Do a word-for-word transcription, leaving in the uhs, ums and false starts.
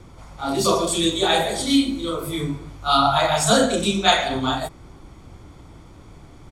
uh, this opportunity, I've actually, you know, if you, uh, I, I started thinking back, you know, my